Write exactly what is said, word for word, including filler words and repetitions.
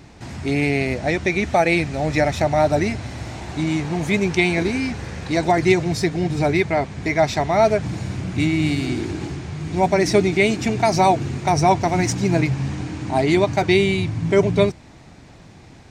E aí eu peguei e parei onde era a chamada ali e não vi ninguém ali e aguardei alguns segundos ali para pegar a chamada e não apareceu ninguém e tinha um casal, um casal que estava na esquina ali. Aí eu acabei perguntando